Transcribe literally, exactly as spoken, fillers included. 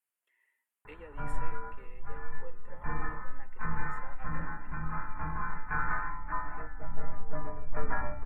Ella dice que ella encuentra una buena crianza atractiva.